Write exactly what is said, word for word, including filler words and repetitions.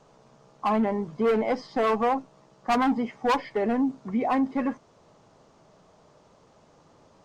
Einen D N S-Server kann man sich vorstellen wie ein Telefon.